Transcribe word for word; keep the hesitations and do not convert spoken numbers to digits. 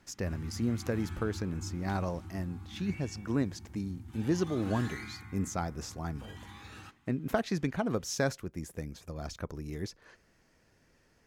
and a museum studies person in Seattle, and she has glimpsed the invisible wonders inside the slime mold. And in fact, she's been kind of obsessed with these things for the last couple of years.